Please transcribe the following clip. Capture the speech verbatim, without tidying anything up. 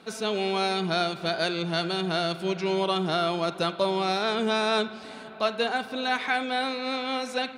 سواها فألهمها فجورها وتقواها قد أفلح من زكاها